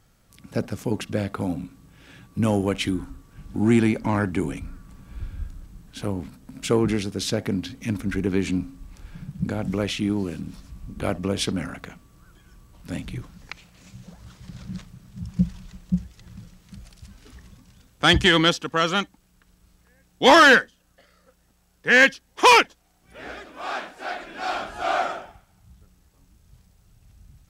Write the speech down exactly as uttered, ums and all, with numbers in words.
that the folks back home know what you really are doing. So, soldiers of the second Infantry Division, God bless you and God bless America. Thank you. Thank you, Mister President. Warriors, ditch hunt!